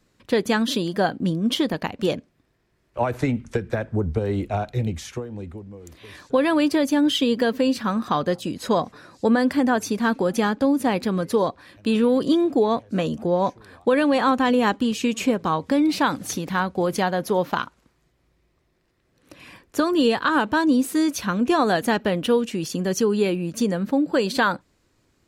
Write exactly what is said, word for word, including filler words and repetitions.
这将是一个明智的改变。I think that that would be an extremely good move. 我认为这将是一个非常好的举措。我们看到其他国家都在这么做，比如英国、美国。我认为澳大利亚必须确保跟上其他国家的做法。总理阿尔巴尼斯强调了在本周举行的就业与技能峰会上，